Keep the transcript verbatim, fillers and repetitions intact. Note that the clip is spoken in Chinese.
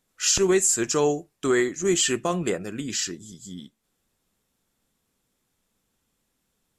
是为磁州对瑞士邦联的历史意义。